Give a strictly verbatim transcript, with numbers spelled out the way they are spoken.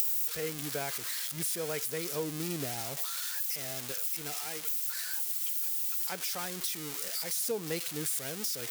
paying you back, and you feel like they owe me now. And, you know, I, I'm trying to, I still make new friends. Like,